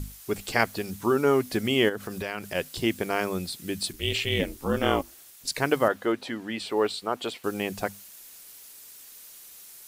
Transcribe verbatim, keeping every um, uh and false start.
with Captain Bruno Demir from down at Cape and Islands Mitsubishi. And Bruno is kind of our go-to resource, not just for Nantucket